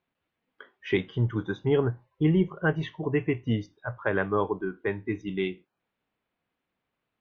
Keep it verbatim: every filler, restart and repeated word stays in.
Chez Quintus de Smyrne, il livre un discours défaitiste après la mort de Penthésilée.